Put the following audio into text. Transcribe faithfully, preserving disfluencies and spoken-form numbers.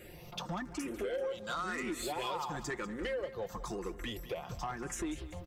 twenty-four. Very nice. Wow. Now it's going to take a miracle for Cole to beat that. All right, let's see.